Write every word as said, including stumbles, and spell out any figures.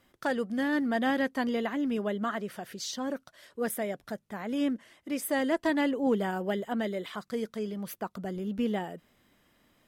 لبنان منارة للعلم والمعرفة في الشرق، وسيبقى التعليم رسالتنا الأولى والأمل الحقيقي لمستقبل البلاد.